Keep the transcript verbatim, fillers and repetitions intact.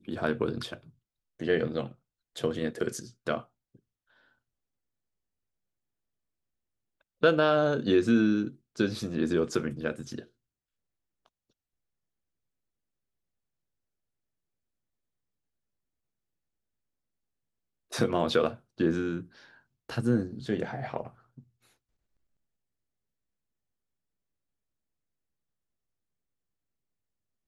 比哈利波特强，比较有这种球星的特质，对吧？但他也是最近也是有证明一下自己啊。这蛮好笑的啊，也是他真的就也还好啊。